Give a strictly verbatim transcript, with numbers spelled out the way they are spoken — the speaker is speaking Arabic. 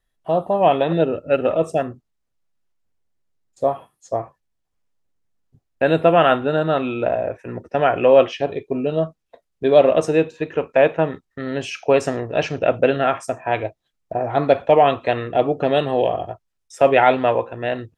اه طبعا، لان الر- الرقاصه. صح صح. لان طبعا عندنا هنا ال- في المجتمع اللي هو الشرقي كلنا، بيبقى الرقاصه ديت الفكره بتاعتها م- مش كويسه، ما بنبقاش متقبلينها احسن حاجه. عندك طبعا كان ابوه كمان هو صبي علمة وكمان،